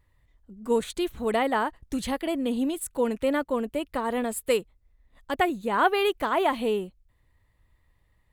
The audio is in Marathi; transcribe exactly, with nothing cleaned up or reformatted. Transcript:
गोष्टी फोडायला तुझ्याकडे नेहमीच कोणते ना कोणते कारण असते. आता या वेळी काय आहे?